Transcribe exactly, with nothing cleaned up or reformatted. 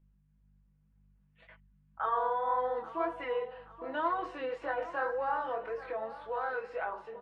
En soi, c'est... Non, c'est à savoir, parce qu'en soi, c'est... Alors, c'est